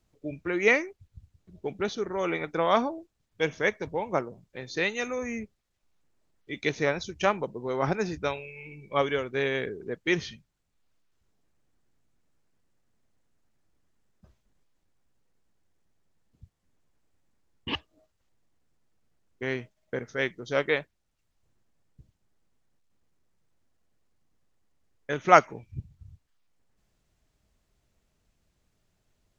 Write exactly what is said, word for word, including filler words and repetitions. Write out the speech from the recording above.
cumple bien, cumple su rol en el trabajo, perfecto, póngalo, enséñalo y, y que se gane su chamba, porque vas a necesitar un abridor de, de piercing. Ok, perfecto. O sea que el flaco.